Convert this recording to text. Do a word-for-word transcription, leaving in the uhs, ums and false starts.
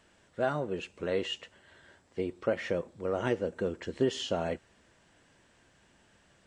valve is placed, the pressure will either go to this side